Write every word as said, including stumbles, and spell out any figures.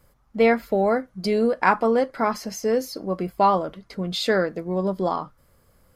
Therefore, due appellate processes will be followed to ensure the rule of law.